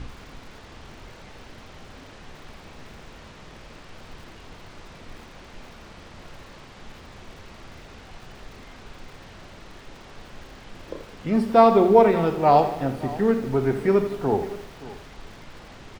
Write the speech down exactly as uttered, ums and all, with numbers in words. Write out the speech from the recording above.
Install the water inlet valve and secure it with a Phillips screw.